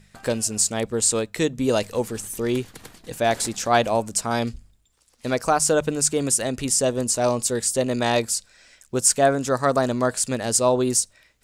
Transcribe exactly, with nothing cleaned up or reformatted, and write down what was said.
guns and snipers, so it could be like over three if I actually tried all the time. And my class setup in this game is the M P seven, silencer, extended mags, with scavenger, hardline, and marksman as always.